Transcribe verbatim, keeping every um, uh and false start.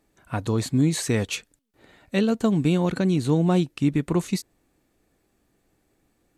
a dois mil e sete. Ela também organizou uma equipe profissional